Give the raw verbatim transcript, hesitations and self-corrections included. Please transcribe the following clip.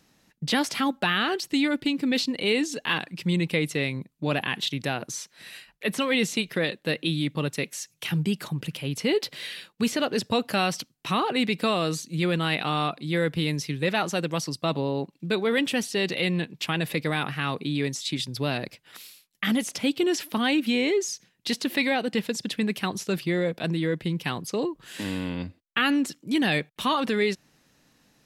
just how bad the European Commission is at communicating what it actually does. It's not really a secret that E U politics can be complicated. We set up this podcast partly because you and I are Europeans who live outside the Brussels bubble, but we're interested in trying to figure out how E U institutions work. And it's taken us five years just to figure out the difference between the Council of Europe and the European Council. Mm. And, you know, part of the reason